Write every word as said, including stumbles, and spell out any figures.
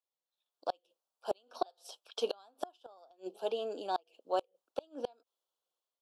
like, putting clips to go on social and putting, you know, like, what things are